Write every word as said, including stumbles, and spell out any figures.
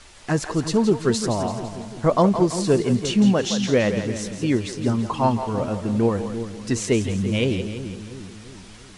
As Clotilda foresaw, her uncle stood in too much dread of this fierce young conqueror of the north to say him nay.